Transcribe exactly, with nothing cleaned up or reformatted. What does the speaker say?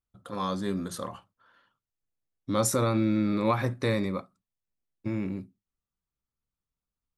كان عظيم بصراحة. مثلا واحد تاني بقى. امم